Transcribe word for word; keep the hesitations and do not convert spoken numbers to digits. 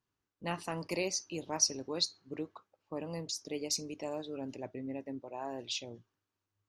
Nathan Kress y Russell Westbrook fueron estrellas invitadas durante la primera temporada del show.